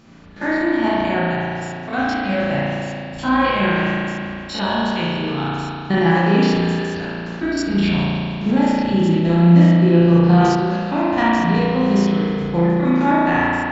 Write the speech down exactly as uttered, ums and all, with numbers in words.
Curtain head airbags, front airbags, side airbags, child safety locks, a navigation system, cruise control. Rest easy knowing this vehicle comes with a CarFacts vehicle history report from CarFacts.